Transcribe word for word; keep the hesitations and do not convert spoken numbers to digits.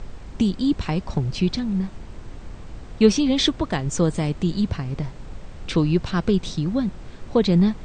第一排恐惧症呢？有些人是不敢坐在第一排的，出于怕被提问，或者呢